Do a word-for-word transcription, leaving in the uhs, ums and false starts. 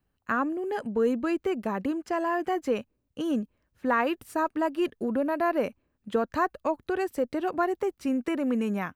ᱟᱢ ᱱᱩᱱᱟᱹᱜ ᱵᱟᱹᱭ ᱵᱟᱹᱭᱛᱮ ᱜᱟᱹᱰᱤᱢ ᱪᱟᱞᱟᱣ ᱮᱫᱟ ᱡᱮ ᱤᱧ ᱯᱷᱞᱟᱭᱤᱴ ᱥᱟᱵ ᱞᱟᱹᱜᱤᱫ ᱩᱰᱟᱹᱱᱟᱰᱟ ᱨᱮ ᱡᱚᱛᱷᱟᱛ ᱚᱠᱛᱚ ᱨᱮ ᱥᱮᱴᱮᱨᱚᱜ ᱵᱟᱨᱮᱛᱮ ᱪᱤᱱᱛᱟᱹ ᱨᱮ ᱢᱤᱱᱟᱹᱧᱟ ᱾